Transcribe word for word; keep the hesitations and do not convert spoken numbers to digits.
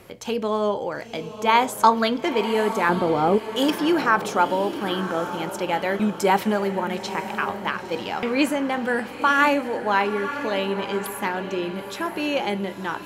a table or a desk. I'll link the video down below. If you have trouble playing both hands together, you definitely want to check out that video. Reason number five why your playing is sounding choppy and not